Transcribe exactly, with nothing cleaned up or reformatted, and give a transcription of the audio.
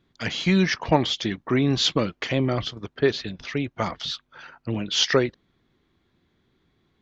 A huge quantity of green smoke came out of the pit in three puffs and went straight